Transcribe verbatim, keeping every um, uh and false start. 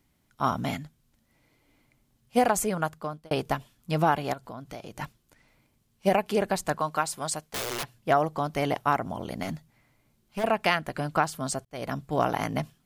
Aamen. Herra siunatkoon teitä ja varjelkoon teitä. Herra kirkastakoon kasvonsa teille ja olkoon teille armollinen. Herra kääntäköön kasvonsa teidän puoleenne